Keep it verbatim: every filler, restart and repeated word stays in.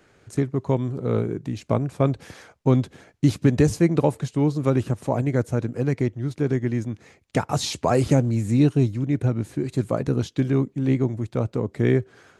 erzählt bekommen, äh, die ich spannend fand. Und ich bin deswegen drauf gestoßen, weil ich habe vor einiger Zeit im Ellergate Newsletter gelesen, Gasspeicher, Misere, Juniper befürchtet weitere Stilllegung, wo ich dachte, okay,